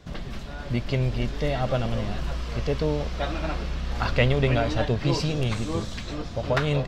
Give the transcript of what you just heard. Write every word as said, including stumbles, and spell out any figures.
bikin kita apa namanya, kita tuh ah kayaknya udah nggak satu visi nih gitu. Pokoknya